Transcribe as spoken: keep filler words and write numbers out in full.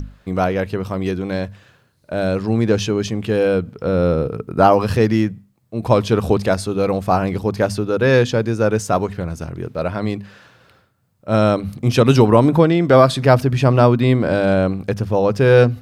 این برگر که بخوایم یه دونه رومی داشته باشیم که در واقع خیلی اون کالچر خودکستو داره، اون فرهنگ خودکستو داره، شاید یه ذره سبک به نظر بیاد. برای همین انشالله جبران میکنیم. ببخشید که هفته پیشم نبودیم، اتفاقات